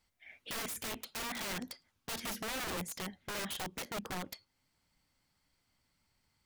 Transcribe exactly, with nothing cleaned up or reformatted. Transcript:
He escaped unhurt, but his war minister, Marshal Bittencourt,